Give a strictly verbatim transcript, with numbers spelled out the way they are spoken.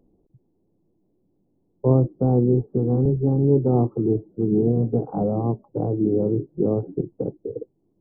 بازسازی شدن جنگ داخلی سوریه به عراق در دیدار سیاه شکست گرفت.